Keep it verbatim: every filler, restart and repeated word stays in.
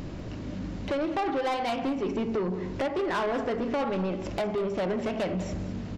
twenty-fourth July nineteen sixty-two, thirteen hours thirty-four minutes and twenty-seven seconds.